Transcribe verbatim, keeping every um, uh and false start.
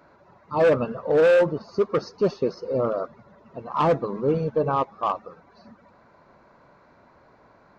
I am an old, superstitious Arab, and I believe in our proverbs.